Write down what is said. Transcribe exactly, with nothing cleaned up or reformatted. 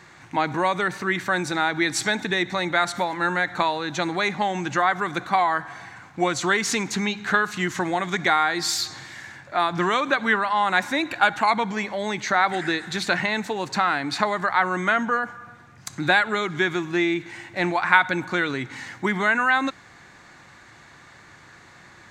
My brother, three friends, and I, we had spent the day playing basketball at Merrimack College. On the way home, the driver of the car was racing to meet curfew for one of the guys. Uh, the road that we were on, I think I probably only traveled it just a handful of times. However, I remember that road vividly and what happened clearly. We went around the